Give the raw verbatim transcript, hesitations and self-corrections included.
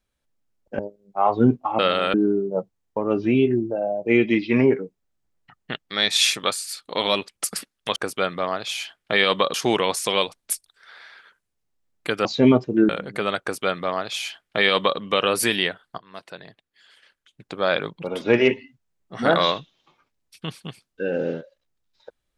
عظيم. آه، البرازيل، آه، ريو دي جانيرو. ماشي بس غلط. مش كسبان بقى، معلش، هي بقى شورى بس غلط. كده. عاصمة كده انا الكسبان بقى، معلش، هي بقى برازيليا عامة يعني، عشان تبقى عارف برضه. البرازيلي. اه. ماشي. آه،